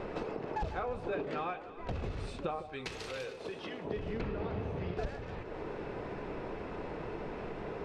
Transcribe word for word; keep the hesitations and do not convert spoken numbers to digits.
How is that not stopping threads? Did you, did you not see that?